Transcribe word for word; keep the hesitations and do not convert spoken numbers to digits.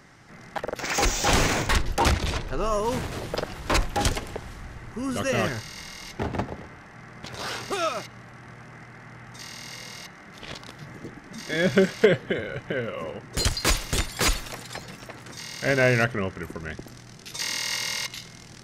Hello? Who's knock, there? Knock. And now you're not going to open it for me.